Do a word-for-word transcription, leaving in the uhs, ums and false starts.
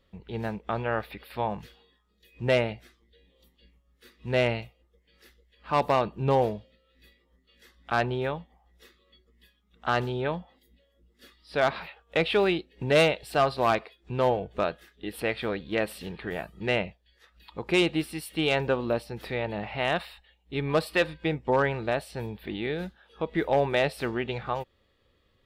in an honorific form. 네, 네. How about no? 아니요, 아니요. So actually, 네 sounds like no, but it's actually yes in Korean. 네. Okay, this is the end of lesson two and a half. It must have been a boring lesson for you. Hope you all master reading Hangul.